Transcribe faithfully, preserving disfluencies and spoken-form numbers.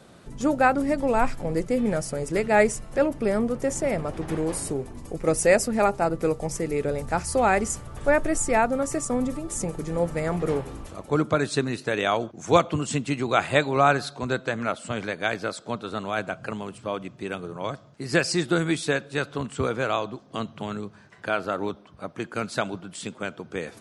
Julgado regular com determinações legais pelo Pleno do T C E Mato Grosso. O processo, relatado pelo conselheiro Alencar Soares, foi apreciado na sessão de vinte e cinco de novembro. Acolho o parecer ministerial, voto no sentido de julgar regulares com determinações legais as contas anuais da Câmara Municipal de Ipiranga do Norte. Exercício dois mil e sete, gestão do senhor Everaldo Antônio Casaroto, aplicando-se a multa de cinquenta U P F.